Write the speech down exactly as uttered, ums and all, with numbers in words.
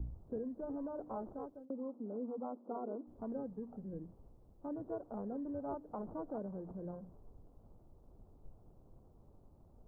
तो इनका हमार आशा के अनुरूप नहीं होगा कारण हमरा दुख भेल। हम एकर आनंद लेबाक आशा कर रहल छलहुँ।